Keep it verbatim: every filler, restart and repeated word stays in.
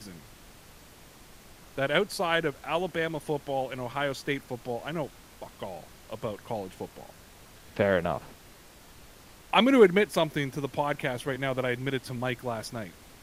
that outside of Alabama football and Ohio State football, I know fuck all about college football. Fair enough. I'm going to admit something to the podcast right now that I admitted to Mike last night.